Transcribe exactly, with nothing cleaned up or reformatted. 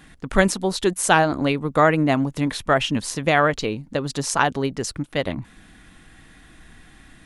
The principal stood silently, regarding them with an expression of severity that was decidedly discomfiting.